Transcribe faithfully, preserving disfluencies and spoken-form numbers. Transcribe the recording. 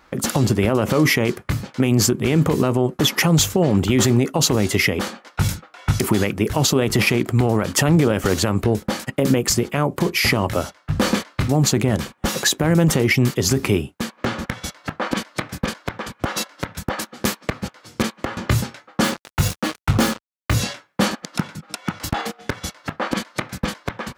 onto the L F O shape means that the input level is transformed using the oscillator shape. If we make the oscillator shape more rectangular, for example, it makes the output sharper. Once again, experimentation is the key.